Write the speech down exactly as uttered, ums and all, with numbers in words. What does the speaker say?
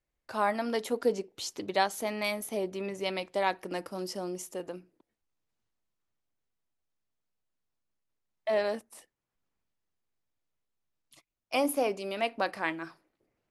Karnım da çok acıkmıştı. Biraz seninle en sevdiğimiz yemekler hakkında konuşalım istedim. Evet. En sevdiğim yemek makarna.